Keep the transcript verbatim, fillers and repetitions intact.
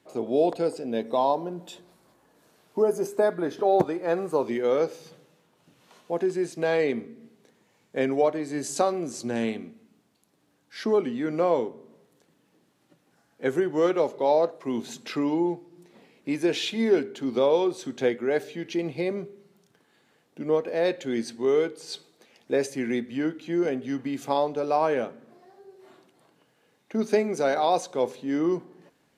the waters in a garment, who has established all the ends of the earth. What is his name? And what is his son's name? Surely you know. Every word of God proves true. He is a shield to those who take refuge in him. Do not add to his words, lest he rebuke you and you be found a liar. Two things I ask of you,